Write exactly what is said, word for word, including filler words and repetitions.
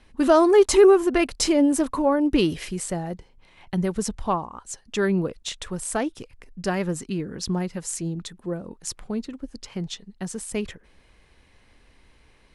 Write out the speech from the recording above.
"We've only two of the big tins of corned beef," he said, and there was a pause, during which, to a psychic, Diva's ears might have seemed to grow as pointed with attention as a satyr.